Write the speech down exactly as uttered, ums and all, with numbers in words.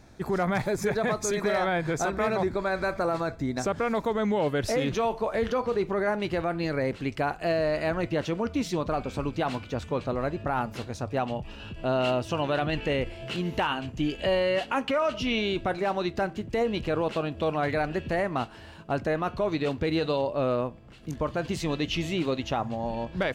Sicuramente, si è già fatto sicuramente sapranno, almeno di come è andata la mattina. Sapranno come muoversi. È il gioco, è il gioco dei programmi che vanno in replica, eh, e a noi piace moltissimo. Tra l'altro salutiamo chi ci ascolta all'ora di pranzo, che sappiamo eh, sono veramente in tanti. Eh, anche oggi parliamo di tanti temi che ruotano intorno al grande tema, al tema Covid. È un periodo eh, importantissimo, decisivo, diciamo. Beh,